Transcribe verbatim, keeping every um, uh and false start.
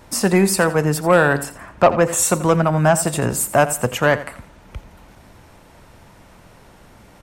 seduce her with his words, but with subliminal messages. That's the trick.